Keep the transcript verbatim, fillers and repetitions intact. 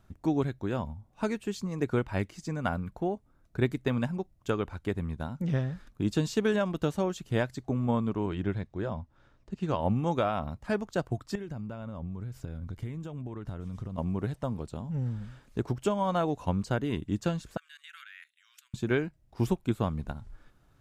입국을 했고요. 화교 출신인데 그걸 밝히지는 않고 그랬기 때문에 한국 국적을 받게 됩니다. 예. 이천십일 년부터 서울시 계약직 공무원으로 일을 했고요. 특히 그 업무가 탈북자 복지를 담당하는 업무를 했어요. 그러니까 개인정보를 다루는 그런 업무를 했던 거죠. 음. 근데 국정원하고 검찰이 이천십삼 년 일월에 유우성 씨를 구속 기소합니다.